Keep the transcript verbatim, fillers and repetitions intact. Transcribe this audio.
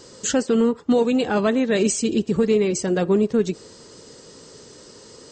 شصت و نه معاون اول رئیس اتحاد نویسندگان تاجیک